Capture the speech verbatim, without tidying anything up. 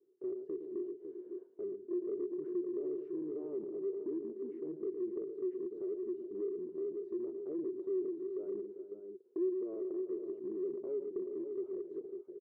Tatsächlich, ein übergekuschelt war es schon warm, aber irgendwie scheint der Krieger zwischenzeitlich hier im Wohnzimmer eingezogen zu sein. Eva rappelt sich mühsam auf und geht zur Heizung.